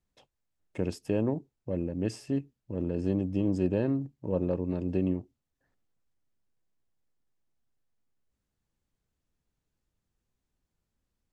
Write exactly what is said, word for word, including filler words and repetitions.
كريستيانو ولا ميسي ولا زين الدين زيدان ولا رونالدينيو؟